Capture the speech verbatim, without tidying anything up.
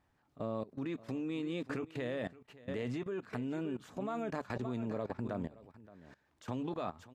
어, 우리 국민이 그렇게 내 집을 갖는 소망을 다 가지고 있는 거라고 한다면 정부가